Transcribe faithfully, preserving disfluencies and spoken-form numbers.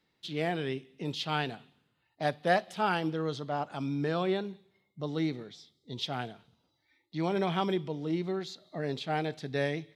Christianity in China. At that time, there was about a million believers in China. Do you want to know how many believers are in China today?